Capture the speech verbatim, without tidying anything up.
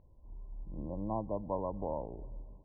не надо балабол.